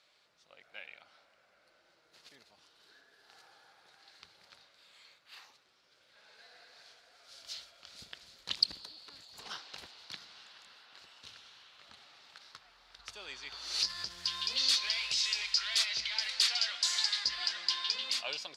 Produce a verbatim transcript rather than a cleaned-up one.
So like, there you go. Beautiful. Still easy. I just